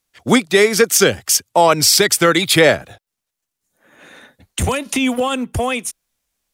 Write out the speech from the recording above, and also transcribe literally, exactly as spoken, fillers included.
Weekdays at six on six thirty C H E D. twenty-one points.